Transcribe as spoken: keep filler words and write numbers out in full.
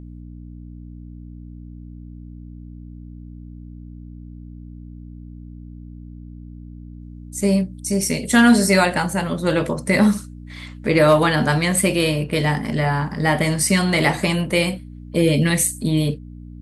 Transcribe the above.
Sí, sí, sí. Yo no sé si va a alcanzar un solo posteo, pero bueno, también sé que, que la, la, la atención de la gente eh, no es